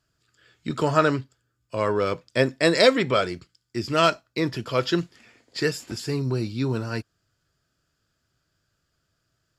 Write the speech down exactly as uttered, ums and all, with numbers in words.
You Kohanim are, uh, and, and everybody is not into kachim, just the same way you and I